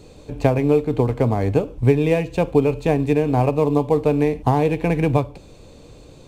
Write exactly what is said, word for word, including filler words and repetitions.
ചടങ്ങുകൾക്ക് തുടക്കമായത്. വെള്ളിയാഴ്ച പുലർച്ചെ അഞ്ചിന് നട തുറന്നപ്പോൾ തന്നെ ആയിരക്കണക്കിന് ഭക്തർ